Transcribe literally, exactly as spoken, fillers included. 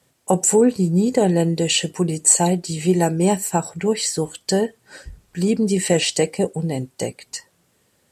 Obwohl die niederländische Polizei die Villa mehrfach durchsuchte, blieben die Verstecke unentdeckt.